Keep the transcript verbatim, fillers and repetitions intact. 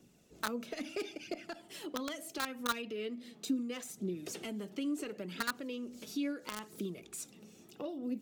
Okay. Well, let's dive right in to Nest News and the things that have been happening here at Phoenix. Oh, we